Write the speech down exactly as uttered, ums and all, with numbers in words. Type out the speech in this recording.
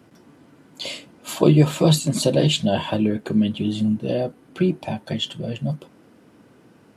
For your first installation, I highly recommend using the pre-packaged version of